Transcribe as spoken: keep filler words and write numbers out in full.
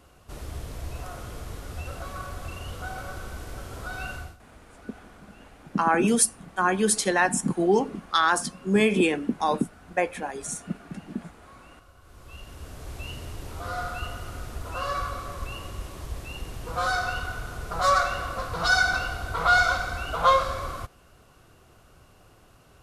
Are you are you still at school? Asked Miriam of Beatrice.